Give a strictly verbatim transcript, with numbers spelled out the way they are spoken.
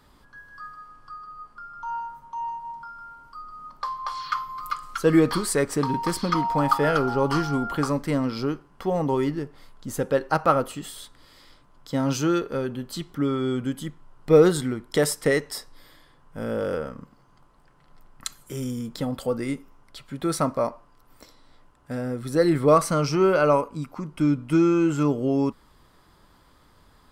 Salut à tous, c'est Axel de testmobile point F R et aujourd'hui je vais vous présenter un jeu pour Android qui s'appelle Apparatus, qui est un jeu de type, de type puzzle, casse-tête euh, et qui est en trois D, qui est plutôt sympa. Euh, vous allez le voir, c'est un jeu, alors il coûte deux euros.